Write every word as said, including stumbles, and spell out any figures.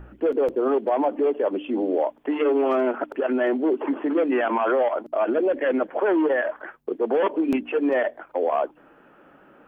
တော်တော်ကျွန်တော်တို့ဘာမှပြောချင်မရှိဘူးပေါ့တရားဝင်ပြန်နိုင်ဖို့စီစဉ်နေရမှာတော့လက်နက်ကိုင်နှစ်ဖွဲ့ရဲ့သဘောတူညီချက်နဲ့ဟို